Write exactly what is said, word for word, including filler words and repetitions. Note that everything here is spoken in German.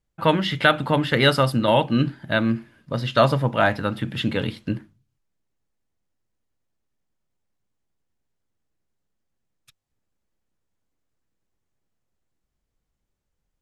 Kommst, ich glaube, du kommst ja eher so aus dem Norden. Ähm, was ist da so verbreitet an typischen Gerichten?